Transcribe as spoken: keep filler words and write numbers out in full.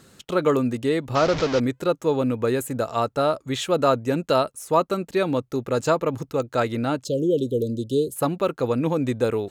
ರಾಷ್ಟ್ರಗಳೊಂದಿಗೆ ಭಾರತದ ಮಿತ್ರತ್ವವನ್ನು ಬಯಸಿದ ಆತ ವಿಶ್ವದಾದ್ಯಂತ ಸ್ವಾತಂತ್ರ್ಯ ಮತ್ತು ಪ್ರಜಾಪ್ರಭುತ್ವಕ್ಕಾಗಿನ ಚಳುವಳಿಗಳೊಂದಿಗೆ ಸಂಪರ್ಕವನ್ನು ಹೊಂದಿದ್ದರು.